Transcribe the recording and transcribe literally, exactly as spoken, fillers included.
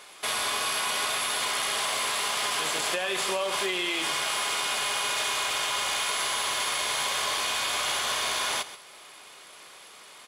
Just a steady, slow feed.